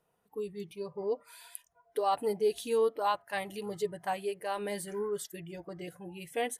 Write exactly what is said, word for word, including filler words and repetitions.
कोई वीडियो हो तो आपने देखी हो तो आप काइंडली मुझे बताइएगा, मैं ज़रूर उस वीडियो को देखूंगी। फ्रेंड्स